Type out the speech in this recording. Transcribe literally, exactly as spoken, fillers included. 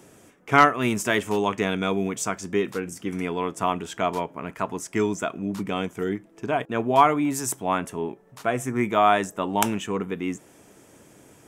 Currently in stage four lockdown in Melbourne, which sucks a bit, but it's given me a lot of time to scrub up on a couple of skills that we'll be going through today. Now, why do we use the spline tool? Basically, guys, the long and short of it is